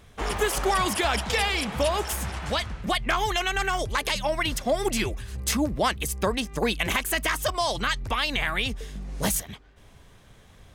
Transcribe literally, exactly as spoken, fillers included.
This squirrel's got game, folks! What? What? No, no, no, no, no! Like I already told you! two one is thirty-three and hexadecimal, not binary. Listen.